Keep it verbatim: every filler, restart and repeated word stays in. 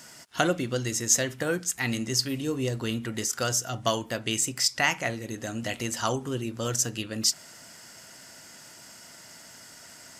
Hello people, this is SelfTurds, and in this video we are going to discuss about a basic stack algorithm, that is how to reverse a given stack.